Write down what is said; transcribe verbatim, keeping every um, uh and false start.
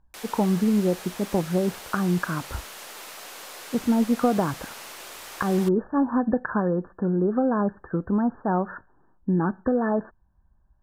Ce convingeri și ce povești ai în cap. Îți mai zic o dată. I wish I had the courage to live a life true to myself, not the life